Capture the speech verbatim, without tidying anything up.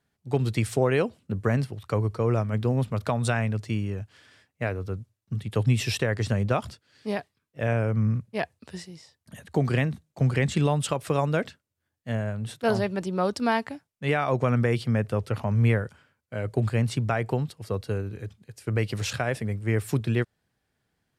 competitief voordeel. De brand, bijvoorbeeld Coca-Cola, McDonald's. Maar het kan zijn dat die, uh, ja, dat, het, dat die toch niet zo sterk is dan je dacht. Ja, um, ja precies. Het concurrent, concurrentielandschap verandert. Uh, dus dat heeft met die moot te maken? Ja, ook wel een beetje met dat er gewoon meer uh, concurrentie bij komt. Of dat uh, het, het een beetje verschuift. Ik denk weer food delivery.